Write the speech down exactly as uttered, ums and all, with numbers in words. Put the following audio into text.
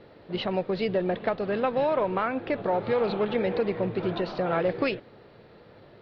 diciamo così, del mercato del lavoro, ma anche proprio lo svolgimento di compiti gestionali. A cui